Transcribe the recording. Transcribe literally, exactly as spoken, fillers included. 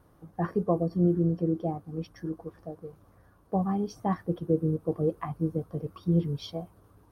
وقتی باباتو میبینی که رو گردنش چروک افتاده، باورش سخته که ببینی بابای عزیزت داره پیر میشه.